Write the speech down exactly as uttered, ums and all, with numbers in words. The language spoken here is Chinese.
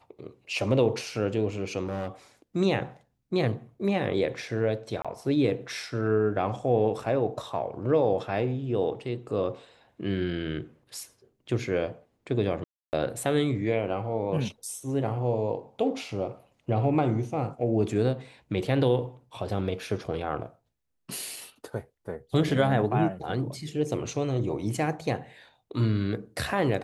什么都吃，就是什么面面面也吃，饺子也吃，然后还有烤肉，还有这个嗯，就是这个叫什么呃三文鱼，然后寿嗯，司，然后都吃，然后鳗鱼饭，哦我觉得每天都好像没吃重样儿的。对对，确同时，哎，我跟你实那种饭是挺讲，多的。其实怎么说呢？有一家店，嗯，看着